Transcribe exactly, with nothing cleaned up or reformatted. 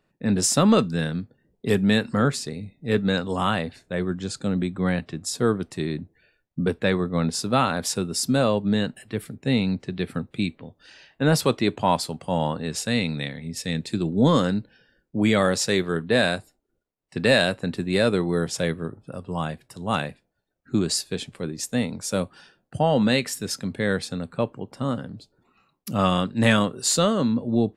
And to some of them, it meant mercy. It meant life. They were just going to be granted servitude, but they were going to survive. So the smell meant a different thing to different people. And that's what the Apostle Paul is saying there. He's saying to the one, we are a savor of death to death, and to the other, we're a savor of life to life. Who is sufficient for these things? So Paul makes this comparison a couple times. Uh, now, some will